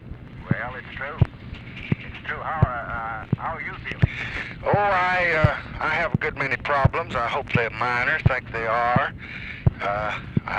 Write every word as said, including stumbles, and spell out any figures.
Well, it's true. It's true. How, uh, how are you feeling? Oh, I, uh, I have a good many problems. I hope they're minor. Think they are. Uh,